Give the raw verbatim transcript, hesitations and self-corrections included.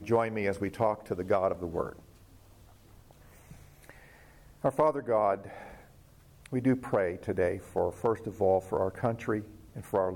Join me as we talk to the God of the Word. Our Father God, we do pray today for, first of all, for our country and for our